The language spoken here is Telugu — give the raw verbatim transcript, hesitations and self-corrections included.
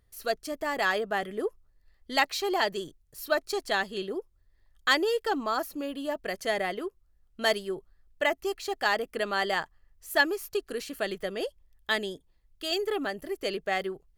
స్వచ్ఛతా రాయబారులు, లక్షలాది స్వచ్ఛచాహీలు, అనేక మాస్ మీడియా ప్రచారాలు మరియు ప్రత్యక్ష కార్యక్రమాల సమిష్టి కృషి ఫలితమే అని కేంద్ర మంత్రి తెలిపారు.